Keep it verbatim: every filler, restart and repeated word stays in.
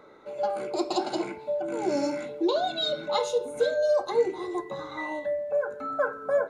Maybe I should sing you a lullaby.